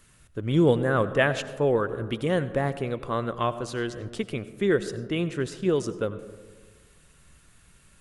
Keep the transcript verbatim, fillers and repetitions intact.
The mule now dashed forward and began backing upon the officers and kicking fierce and dangerous heels at them.